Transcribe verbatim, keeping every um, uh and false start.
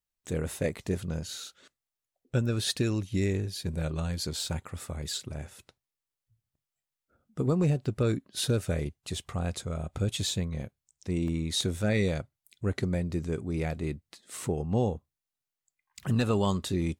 their effectiveness, and there were still years in their lives of sacrifice left. But when we had the boat surveyed just prior to our purchasing it, the surveyor recommended that we added four more. I never want to